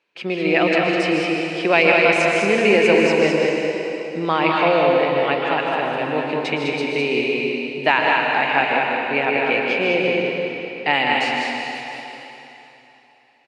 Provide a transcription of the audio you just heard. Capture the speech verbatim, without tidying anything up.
Community L G B T Q I A plus community has always been my home and my platform, and will continue to be that. I have a, we have a gay kid, and